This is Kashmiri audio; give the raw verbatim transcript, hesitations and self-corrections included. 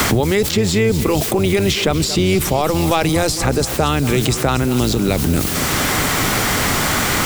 وۄمید چھِ زِ برونٛہہ کُن یِن شمسی فارم واریاہس حدس تانۍ ریگِستانن منٛز لبنہٕ